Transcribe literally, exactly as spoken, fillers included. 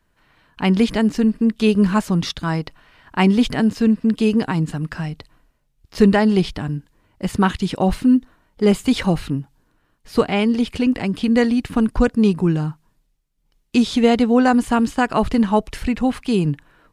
Ein Licht anzünden gegen Hass und Streit. Ein Licht anzünden gegen Einsamkeit. Zünd ein Licht an. Es macht dich offen, lässt dich hoffen. So ähnlich klingt ein Kinderlied von Kurt Negula. Ich werde wohl am Samstag auf den Hauptfriedhof gehen